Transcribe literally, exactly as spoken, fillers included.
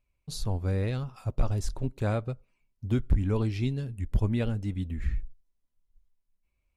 en vert apparaissent concaves depuis l'origine du premier individu.